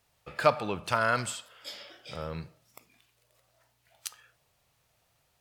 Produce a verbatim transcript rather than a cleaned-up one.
a couple of times. Um,